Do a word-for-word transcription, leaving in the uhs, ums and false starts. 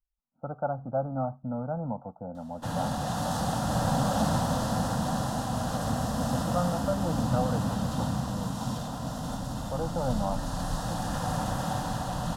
それから左の足の裏にも時計の文字があります。骨盤が左右に倒れているときに、それぞれの足